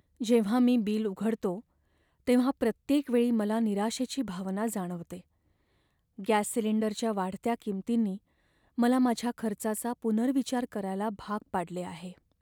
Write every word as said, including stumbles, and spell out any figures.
जेव्हा मी बिल उघडतो तेव्हा प्रत्येक वेळी मला निराशेची भावना जाणवते. गॅस सिलिंडरच्या वाढत्या किंमतींनी मला माझ्या खर्चाचा पुनर्विचार करायला भाग पाडले आहे.